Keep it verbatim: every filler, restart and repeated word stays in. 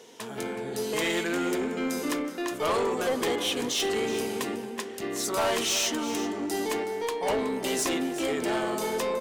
Little wollen Mädchen stehen, zwei Schuhe, und die sind genau